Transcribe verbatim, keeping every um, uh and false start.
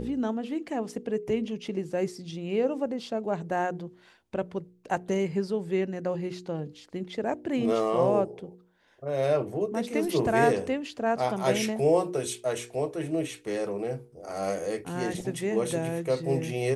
Vi não, mas vem cá, você pretende utilizar esse dinheiro ou vai deixar guardado para até resolver, né, dar o restante? Tem que tirar print, Não, foto. é, vou ter Mas que tem o extrato, resolver. tem o extrato A- também, As né? contas, as contas não esperam, né? Ah, é que a Ah, isso é gente gosta de ficar verdade. com É. dinheiro